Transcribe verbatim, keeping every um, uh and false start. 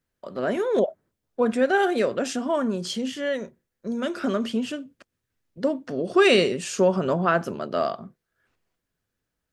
好的了，因为我我觉得有的时候你其实你们可能平时都不会说很多话怎么的。